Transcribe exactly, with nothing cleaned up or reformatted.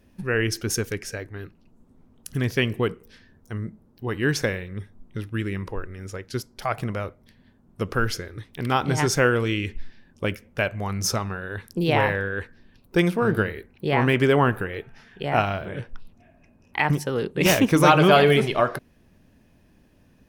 very specific segment. And I think what I'm, what you're saying is really important, is like just talking about the person, and not necessarily yeah. like that one summer yeah. where things were great yeah. or maybe they weren't great. Yeah. Uh, Absolutely. Yeah. Cause not like, evaluating the arc.